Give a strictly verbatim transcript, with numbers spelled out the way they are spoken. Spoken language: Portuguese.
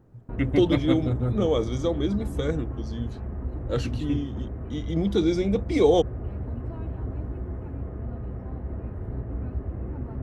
Todo dia, um... não, às vezes é o mesmo inferno, inclusive. Acho que, e, e muitas vezes ainda pior.